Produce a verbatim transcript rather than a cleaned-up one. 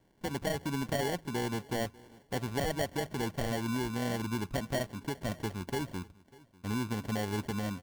put in the car seat in the car yesterday that, uh, that was right back yesterday, Tyler, when you were able to do the pump, pass, and kick competition with Casey. And he was going to come over, he said, man,